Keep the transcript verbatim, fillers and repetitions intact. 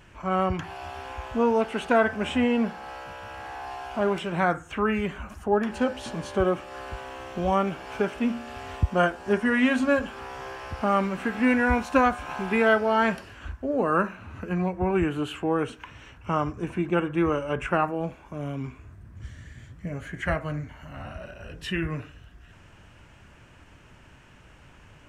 Um, little electrostatic machine. I wish it had three forty tips instead of one fifty. But if you're using it, um, if you're doing your own stuff, D I Y, or, and what we'll use this for is, um, if you got to do a, a travel, um, you know, if you're traveling uh, to